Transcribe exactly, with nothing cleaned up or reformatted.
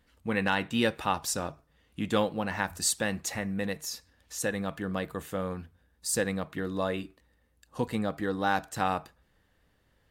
When an idea pops up, you don't want to have to spend ten minutes setting up your microphone, setting up your light, hooking up your laptop,